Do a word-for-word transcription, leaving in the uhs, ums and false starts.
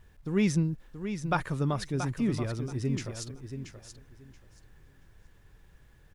The reason, the reason back of the Musculars' enthusiasm is interesting.